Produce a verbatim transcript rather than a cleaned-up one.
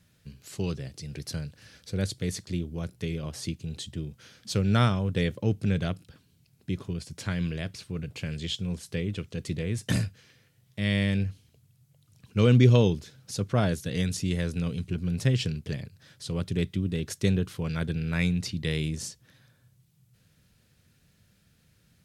for that in return. So that's basically what they are seeking to do. So now they've opened it up because the time lapse for the transitional stage of thirty days. And lo and behold, surprise, the A N C has no implementation plan. So what do they do? They extend it for another ninety days.